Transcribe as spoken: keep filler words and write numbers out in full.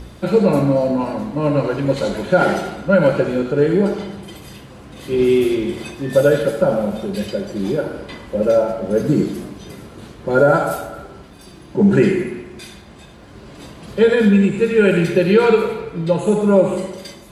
Nosotros no, no, no, no nos venimos a quejar, no hemos tenido tregua y, y para eso estamos en esta actividad, para rendir, para cumplir. En el Ministerio del Interior nosotros